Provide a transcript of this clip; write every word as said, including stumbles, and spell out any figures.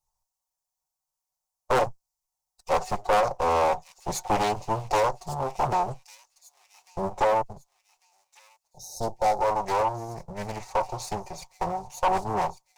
É, vai ficar é, escurinho por teto e também. Então, se paga o aluguel e vive de fotossíntese, porque não sabe de nada.